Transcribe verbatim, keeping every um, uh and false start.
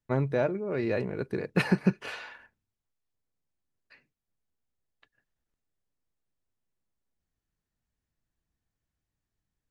mente algo y ahí me retiré.